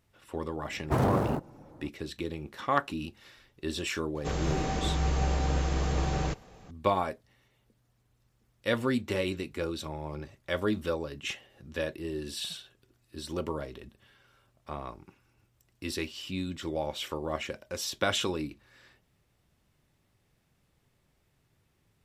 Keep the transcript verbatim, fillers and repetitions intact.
for the Russian army, because getting cocky is a sure way to lose. But every day that goes on, every village that is is liberated um, is a huge loss for Russia, especially